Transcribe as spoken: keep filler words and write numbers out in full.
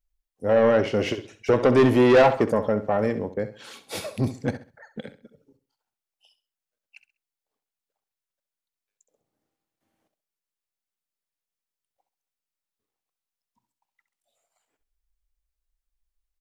Ah ouais, je- je- j'entendais le vieillard qui était en train de parler, donc ouais.